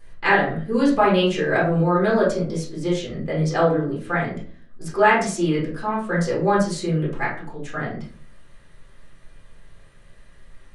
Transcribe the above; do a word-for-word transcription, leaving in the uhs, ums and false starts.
Adam, who was by nature of a more militant disposition than his elderly friend, was glad to see that the conference at once assumed a practical trend.